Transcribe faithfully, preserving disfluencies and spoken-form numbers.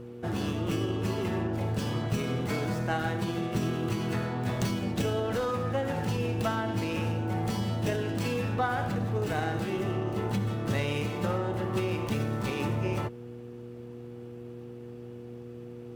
छोड़ो कल की बातें, कल की बात पुरानी, नए तौर पे